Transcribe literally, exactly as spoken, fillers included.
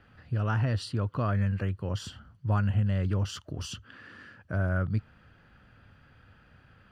ja lähes jokainen rikos vanhenee joskus.